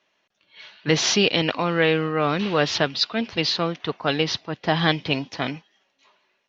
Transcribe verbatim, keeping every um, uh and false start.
The C and O Railroad was subsequently sold to Collis Potter Huntington.